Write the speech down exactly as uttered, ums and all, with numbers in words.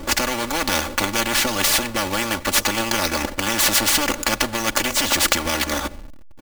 второго года, когда решалась судьба войны под Сталинградом, для СССР это было критически важно.